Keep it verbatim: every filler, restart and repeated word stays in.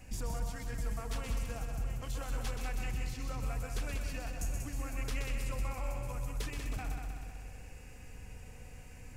So I treat it till my wings up. I'm trying to whip my dick and shoot off like a slingshot. We won the game, so my whole fucking team hot.